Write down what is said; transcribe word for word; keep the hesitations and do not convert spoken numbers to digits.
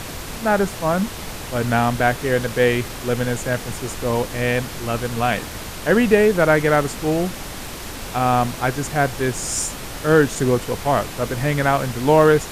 not as fun. But now I'm back here in the Bay, living in San Francisco and loving life. Every day that I get out of school, um, I just have this urge to go to a park. So I've been hanging out in Dolores,